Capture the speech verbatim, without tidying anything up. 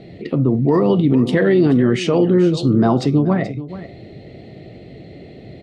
of the world you've been carrying on your shoulders melting away.